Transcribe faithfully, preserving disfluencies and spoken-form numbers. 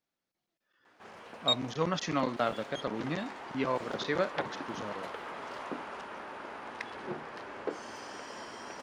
Al Museu Nacional d'Art de Catalunya hi ha obra seva exposada.